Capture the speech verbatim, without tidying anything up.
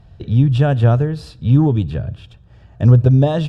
You judge others, you will be judged. And with the measure